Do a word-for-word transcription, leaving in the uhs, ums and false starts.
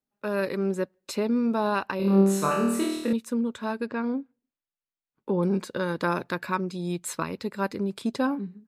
Äh, im September einundzwanzig bin ich zum Notar gegangen und äh, da, da kam die zweite gerade in die Kita. Mhm.